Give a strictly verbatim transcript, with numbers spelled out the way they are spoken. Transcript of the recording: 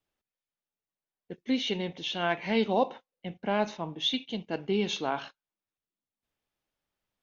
De plysje nimt de saak heech op en praat fan besykjen ta deaslach.